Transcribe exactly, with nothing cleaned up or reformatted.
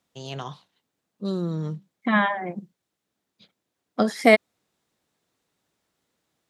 งี้เนาะ อืม ใช่ โอเค